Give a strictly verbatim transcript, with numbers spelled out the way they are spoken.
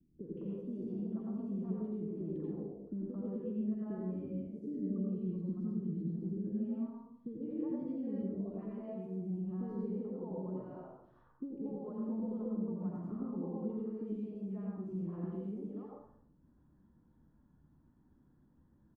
给自己找自己要求自己多，然后就可以听到这些是我以前从事的什么这个内容。对，但是因为我还在实习嘛，所以如果我的如果我的工作都不完成，我我就会继续这样子其他的学习咯。